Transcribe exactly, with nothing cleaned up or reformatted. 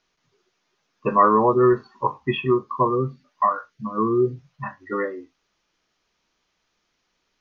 The Marauders' official colors are maroon and gray.